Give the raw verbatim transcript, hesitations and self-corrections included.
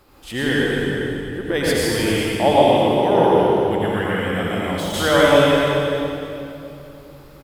You're, you're basically all over the world when you're bringing in Australia,